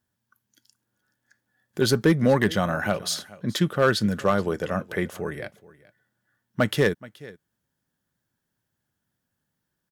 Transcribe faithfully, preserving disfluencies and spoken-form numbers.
There's a big mortgage on our house, and two cars in the driveway that aren't paid for yet. My kid,